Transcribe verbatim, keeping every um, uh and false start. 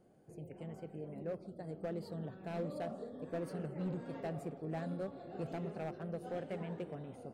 Las infecciones epidemiológicas, de cuáles son las causas, de cuáles son los virus que están circulando, y estamos trabajando fuertemente con eso.